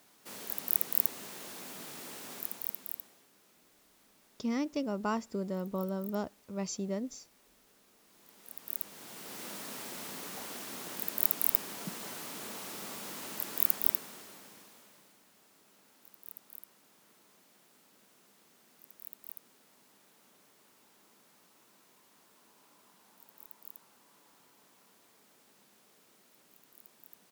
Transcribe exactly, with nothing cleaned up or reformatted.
Can I take a bus to the Boulevard Residence?